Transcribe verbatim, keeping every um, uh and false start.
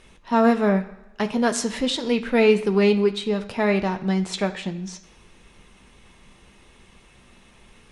However, I cannot sufficiently praise the way in which you have carried out my instructions.